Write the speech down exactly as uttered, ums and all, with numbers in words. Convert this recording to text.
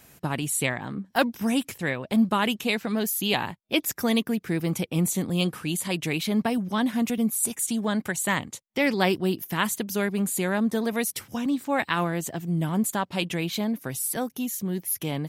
Body Serum, a breakthrough in body care from Osea. It's clinically proven to instantly increase hydration by one hundred sixty-one percent. Their lightweight, fast-absorbing serum delivers twenty-four hours of nonstop hydration for silky smooth skin